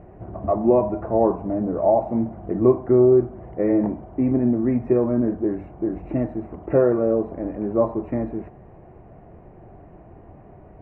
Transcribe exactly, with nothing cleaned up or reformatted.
I love the cards, man. They're awesome. They look good, and even in the retail, man, there's there's, there's chances for parallels, and, and there's also chances